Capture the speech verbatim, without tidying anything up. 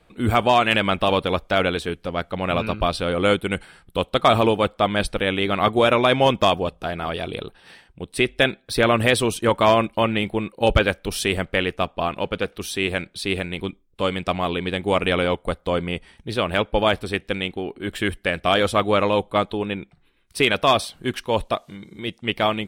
yhä vaan enemmän tavoitella täydellisyyttä, vaikka monella mm. tapaa se on jo löytynyt. Totta kai haluaa voittaa mestarien liigan. Aguerolla ei montaa vuotta enää ole jäljellä. Mutta sitten siellä on Jesus, joka on, on niin kuin opetettu siihen pelitapaan, opetettu siihen, siihen niin kuin toimintamalliin, miten Guardiolan joukkue toimii, niin se on helppo vaihto sitten niin kuin yksi yhteen. Tai jos Aguero loukkaantuu, niin siinä taas yksi kohta, mikä on niin